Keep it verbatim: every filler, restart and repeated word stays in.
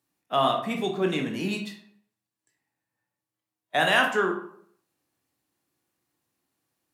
Uh, people couldn't even eat. And after